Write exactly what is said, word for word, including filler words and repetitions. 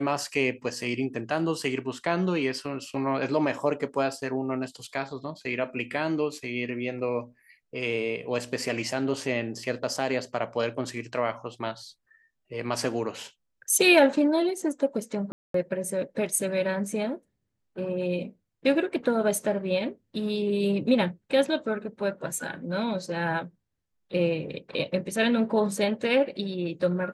más que pues seguir intentando, seguir buscando, y eso es, uno, es lo mejor que puede hacer uno en estos casos, ¿no? Seguir aplicando, seguir viendo eh, o especializándose en ciertas áreas para poder conseguir trabajos más, eh, más seguros. Sí, al final es esta cuestión de perse- perseverancia. Eh, yo creo que todo va a estar bien y mira, ¿qué es lo peor que puede pasar, no? O sea, eh, eh, empezar en un call center y tomar